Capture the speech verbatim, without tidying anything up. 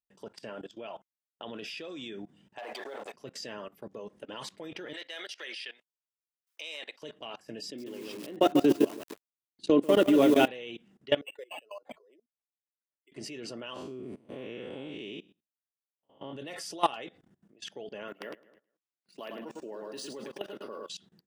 click sound as well. I'm going to show you how to get rid of the click sound for both the mouse pointer in a demonstration and a click box in a simulation. And buttons as well. So in front of you, I've got a demonstration on screen. You can see there's a mouse. On the next slide, let me scroll down here. Slide number four. This is where the click occurs.